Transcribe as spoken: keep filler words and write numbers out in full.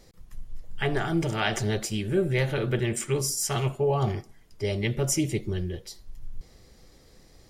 Eine andere Alternative wäre über den Fluss San Juan, der in den Pazifik mündet.